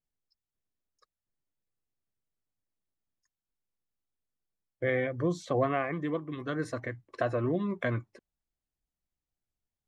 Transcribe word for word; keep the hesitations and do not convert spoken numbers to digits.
آه، بص، هو انا عندي برضو مدرسه كانت بتاعت علوم، كانت